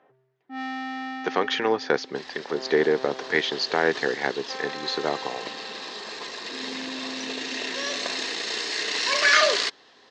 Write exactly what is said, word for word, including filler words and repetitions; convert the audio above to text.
The functional assessment includes data about the patient's dietary habits and use of alcohol.